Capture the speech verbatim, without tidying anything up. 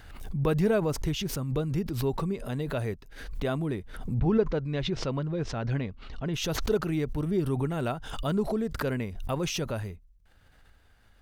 बधिरावस्थेशी संबंधित जोखमी अनेक आहेत, त्यामुळे भूलतज्ज्ञाशी समन्वय साधणे आणि शस्त्रक्रियेपूर्वी रुग्णाला अनुकूलित करणे आवश्यक आहे.